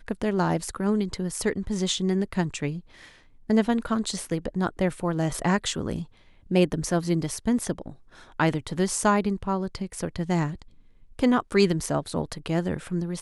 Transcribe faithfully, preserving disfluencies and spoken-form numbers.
of their lives grown into a certain position in the country, and have unconsciously, but not therefore less actually, made themselves indispensable, either to this side in politics or to that, cannot free themselves altogether from the